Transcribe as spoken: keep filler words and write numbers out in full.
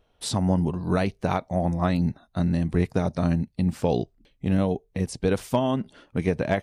someone would write that online and then break that down in full. You know, it's a bit of fun. We get the